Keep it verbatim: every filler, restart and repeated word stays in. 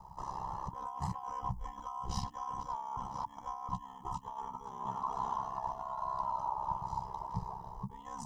بالاخره پیداش کردم، دیدم گیت کرده.